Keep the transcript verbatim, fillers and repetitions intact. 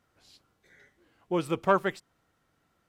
was the perfect